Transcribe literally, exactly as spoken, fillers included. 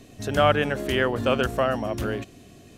to not interfere with other farm operations.